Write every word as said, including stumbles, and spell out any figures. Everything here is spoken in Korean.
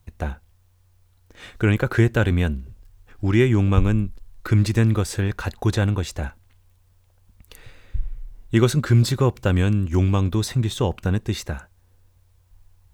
했다. 그러니까 그에 따르면 우리의 욕망은 금지된 것을 갖고자 하는 것이다. 이것은 금지가 없다면 욕망도 생길 수 없다는 뜻이다.